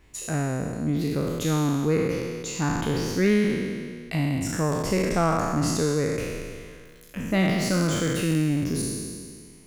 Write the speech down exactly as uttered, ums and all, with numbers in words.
Uh, musical John Wick Chapter three, and it's called TikTok Mister Wick. Thank you so much for tuning in to